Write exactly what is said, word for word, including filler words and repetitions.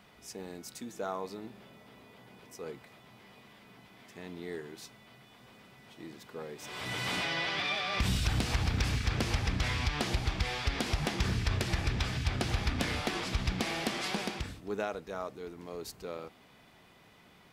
since two thousand. It's like ten years. Jesus Christ. Without a doubt, they're the most uh,